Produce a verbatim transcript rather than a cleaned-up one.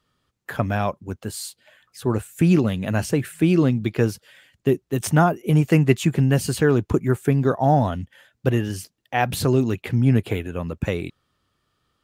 come out with this sort of feeling. And I say feeling because that it's not anything that you can necessarily put your finger on, but it is absolutely communicated on the page.